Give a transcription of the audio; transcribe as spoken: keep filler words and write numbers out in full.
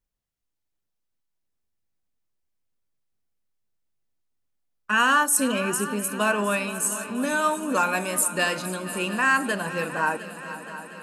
Ah, sim, existem os tubarões. Não, lá na minha cidade não tem nada, na verdade.